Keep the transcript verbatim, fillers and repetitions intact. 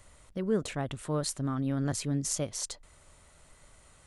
They will try to force them on you unless you insist.